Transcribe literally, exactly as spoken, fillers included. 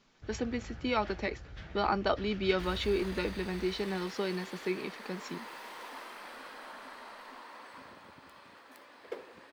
The simplicity of the text will undoubtedly be a virtue in the implementation and also in assessing efficacy.